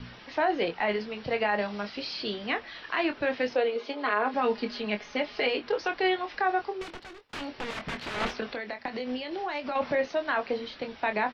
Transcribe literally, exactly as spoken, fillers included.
fazer. Aí eles me entregaram uma fichinha, aí o professor ensinava o que tinha que ser feito, só que ele não ficava comigo todo tempo, porque o instrutor da academia não é igual o personal, que a gente tem que pagar